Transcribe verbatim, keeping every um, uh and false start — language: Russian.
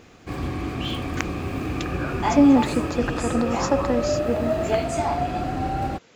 тень архитектора, двадцатая серия.